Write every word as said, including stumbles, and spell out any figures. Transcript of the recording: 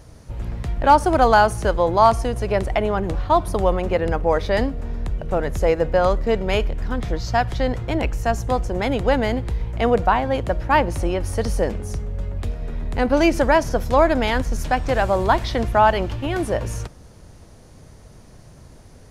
It also would allow civil lawsuits against anyone who helps a woman get an abortion. Opponents say the bill could make contraception inaccessible to many women and would violate the privacy of citizens. And police arrest a Florida man suspected of election fraud in Kansas.